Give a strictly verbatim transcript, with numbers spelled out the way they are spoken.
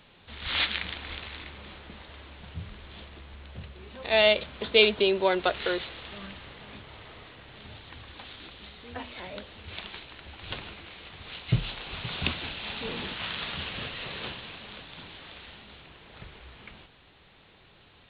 Alright, this baby's being born butt first. Okay.